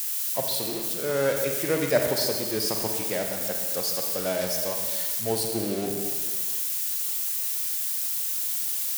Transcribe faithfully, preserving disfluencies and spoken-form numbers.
Abszolút. Egy rövidebb, hosszabb időszakokig elmentek, utaztak vele ezt a mozgó